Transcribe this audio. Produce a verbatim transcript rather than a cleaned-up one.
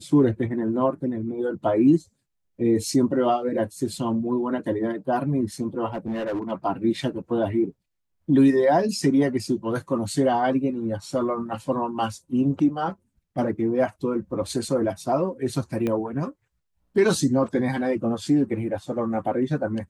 sur, estés en el norte, en el medio del país, eh, siempre va a haber acceso a muy buena calidad de carne y siempre vas a tener alguna parrilla que puedas ir. Lo ideal sería que si podés conocer a alguien y hacerlo de una forma más íntima para que veas todo el proceso del asado, eso estaría bueno. Pero si no tenés a nadie conocido y querés ir a hacerlo en una parrilla, también